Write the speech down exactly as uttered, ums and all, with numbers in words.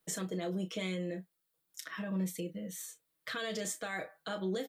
something that we can, how do I want to say this? Kind of just start uplifting